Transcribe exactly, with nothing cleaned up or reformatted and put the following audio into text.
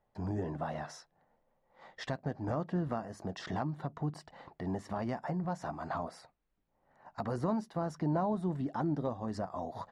Mühlenweihers. Statt mit Mörtel war es mit Schlamm verputzt, denn es war ja ein Wassermannhaus. Aber sonst war es genauso wie andere Häuser auch,